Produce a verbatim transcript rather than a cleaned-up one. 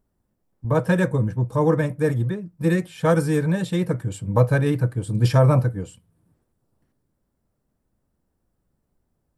Batarya koymuş. Bu power bankler gibi. Direkt şarj yerine şeyi takıyorsun. Bataryayı takıyorsun. Dışarıdan takıyorsun.